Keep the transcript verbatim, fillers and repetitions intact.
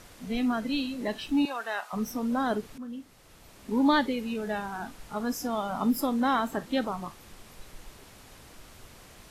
அதே மாதிரி லக்ஷ்மியோட அம்சம் தான் ருக்மிணி, பூமாதேவியோட அவசம் அம்சம் தான் சத்யபாமா.